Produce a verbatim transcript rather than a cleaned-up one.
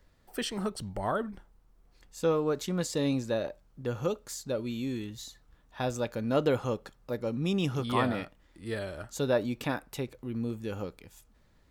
fishing hooks barbed? So what Chima's saying is that the hooks that we use has like another hook, like a mini hook yeah, on it. Yeah. So that you can't take remove the hook if